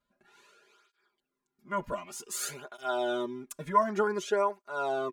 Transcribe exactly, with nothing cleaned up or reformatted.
No promises. Um, if you are enjoying the show, uh,